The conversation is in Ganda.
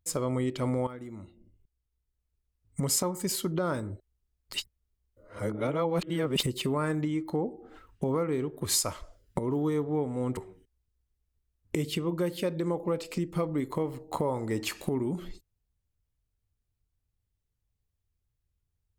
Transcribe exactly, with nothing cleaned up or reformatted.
bamuyita mwalimu. Mu South Sudan agala waliya ekiwandiiko oba lwe lukusa oluweebwa omuntu. Ekibuga kya Democratic Republic of Congo ekikulu